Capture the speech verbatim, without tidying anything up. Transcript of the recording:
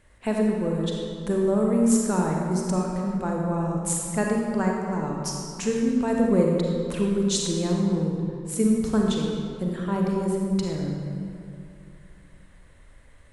Heavenward, the lowering sky was darkened by wild, scudding black clouds, driven by the wind, through which the young moon seemed plunging and hiding as in terror.